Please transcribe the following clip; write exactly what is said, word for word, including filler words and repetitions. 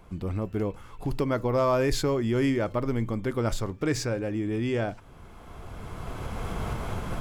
¿no? Pero justo me acordaba de eso y hoy aparte me encontré con la sorpresa de la librería